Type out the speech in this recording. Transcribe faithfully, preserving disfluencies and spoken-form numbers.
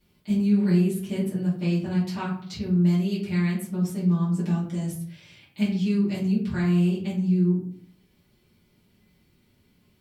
and you raise kids in the faith, and I've talked to many parents, mostly moms, about this, and you and you pray and you